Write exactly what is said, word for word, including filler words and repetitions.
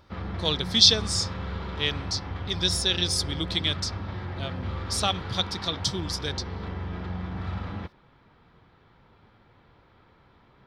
called Efficiency, and in this series we're looking at um, some practical tools that